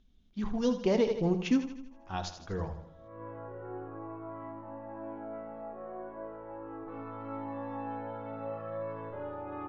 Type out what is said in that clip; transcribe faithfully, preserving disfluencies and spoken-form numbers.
"You will get it, won't you?" asked the girl.